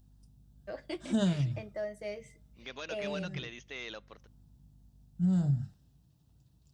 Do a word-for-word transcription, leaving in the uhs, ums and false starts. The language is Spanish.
Ay. Entonces, Qué bueno, qué bueno que le em, diste la oportunidad. Mm.